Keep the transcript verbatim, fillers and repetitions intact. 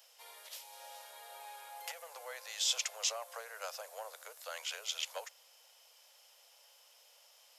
Given the way the system was operated, I think one of the good things is, is most